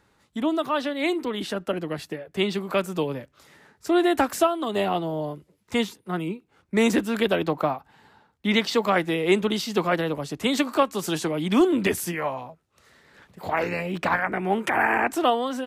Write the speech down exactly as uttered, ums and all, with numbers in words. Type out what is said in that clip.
いろんな会社にエントリーしちゃったりとかして、転職活動で。それでたくさんのね、あの、転職、何面接受けたりとか、履歴書書いてエントリーシート書いたりとかして転職活動する人がいるんですよ。これね、いかがなもんかなーつら思うんですよ